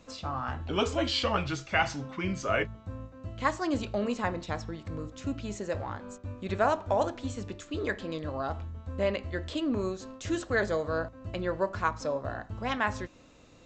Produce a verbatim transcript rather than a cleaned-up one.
Sean. It looks like Sean just castled queenside. Castling is the only time in chess where you can move two pieces at once. You develop all the pieces between your king and your rook, then your king moves two squares over, and your rook hops over. Grandmaster